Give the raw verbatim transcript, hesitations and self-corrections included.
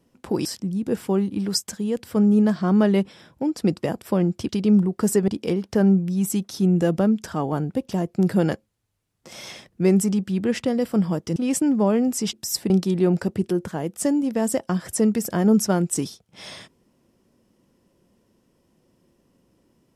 Poet, liebevoll illustriert von Nina Hammerle und mit wertvollen Tipps, die dem Lukas die Eltern, wie sie Kinder beim Trauern begleiten können. Wenn Sie die Bibelstelle von heute lesen wollen, Sie Tipps für Evangelium Kapitel dreizehn, die Verse achtzehn bis einundzwanzig.